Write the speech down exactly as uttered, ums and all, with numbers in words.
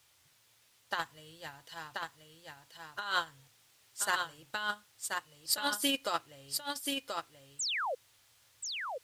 達里亞塔、達里亞塔、安、薩里巴、薩里巴、蘇斯葛里、蘇斯葛里。